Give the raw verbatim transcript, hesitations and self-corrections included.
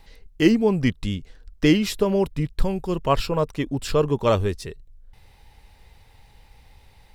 এই মন্দিরটি তেইশতম তীর্থঙ্কর পার্শ্বনাথকে উৎসর্গ করা হয়েছে।